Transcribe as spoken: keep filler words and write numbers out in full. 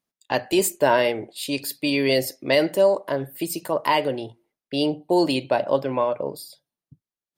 At this time, she experienced mental and physical agony, being bullied by other models.